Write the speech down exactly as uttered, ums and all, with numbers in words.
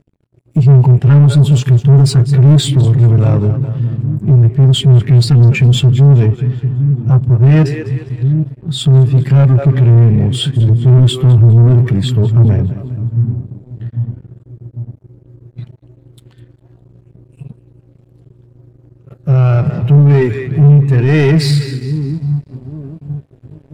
y encontramos en sus escrituras a Cristo revelado. Y le pido, Señor, que esta noche nos ayude a poder solidificar lo que creemos. Y le pido esto en el nombre de Cristo. Amén. Uh, tuve un interés